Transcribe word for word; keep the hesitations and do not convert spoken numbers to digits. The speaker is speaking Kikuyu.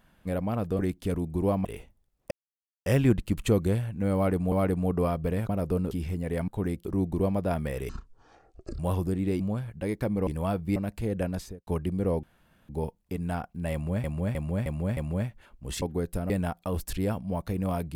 ng'era marathon rĩkia rungu rwa Eliud Kipchoge niwe wari wari mundu wa mbere marathon ihenya rĩa kũrĩkia rungu rwa mathaa merĩ. Mwahũthĩrire imwe ndagĩka mĩrongo wa na kenda na sekondi mĩrongo ĩna na ĩmwe ĩmwe ĩmwe ĩmwe ĩmwe mũciĩ ĩtano na Austria mwaka-inĩ wa